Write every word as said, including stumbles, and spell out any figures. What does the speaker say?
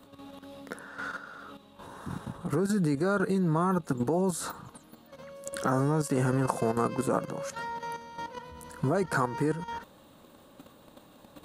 рӯзи дигар ин мард боз аз назди ҳамин хона гузар дошт. вай кампир